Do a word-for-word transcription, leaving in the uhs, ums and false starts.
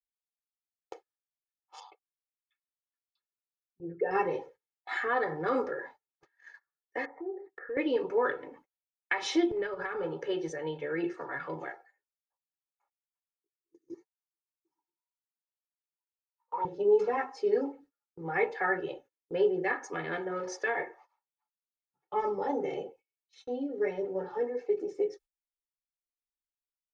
You got it. How to number. That seems pretty important. I should know how many pages I need to read for my homework. Bringing me back to my target. Maybe that's my unknown start. On Monday, she read one hundred fifty-six